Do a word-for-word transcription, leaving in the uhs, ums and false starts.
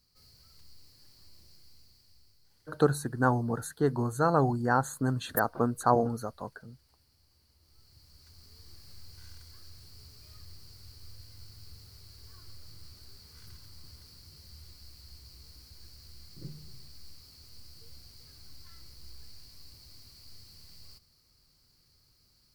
Reflektor sygnału morskiego zalał jasnym światłem całą zatokę.